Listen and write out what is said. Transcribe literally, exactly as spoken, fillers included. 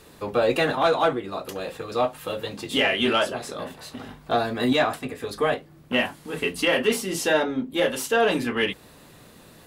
But again, I, I really like the way it feels. I prefer vintage. Yeah, you like that myself. Yeah. Um, and yeah, I think it feels great. Yeah, wicked. Yeah, this is um, yeah, the Sterlings are really.